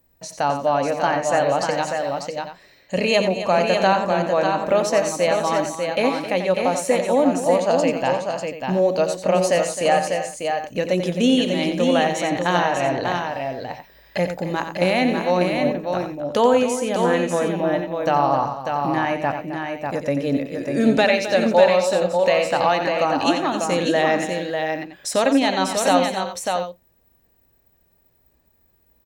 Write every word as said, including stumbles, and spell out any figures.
Sitä on vaan jotain sellaisia, sellaisia riemukkaita tahdonvoimaprosesseja, vaan ehkä jopa se on osa sitä, osa sitä muutosprosessia, että jotenkin viimein tulee sen äärelle. Että kun mä en voi en muuttaa toisia, mä en voi muuttaa näitä, näitä jotenkin ympäristön olosuhteita ainakaan ihan silleen sormia napsaut.